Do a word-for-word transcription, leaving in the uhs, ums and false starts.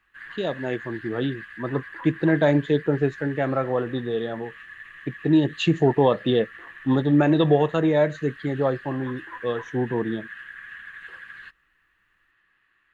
क्या अपने आईफोन की भाई, मतलब कितने टाइम से कंसिस्टेंट कैमरा क्वालिटी दे रहे हैं वो, कितनी अच्छी फोटो आती है। मतलब मैंने तो बहुत सारी एड्स देखी हैं जो आईफोन में शूट हो रही हैं।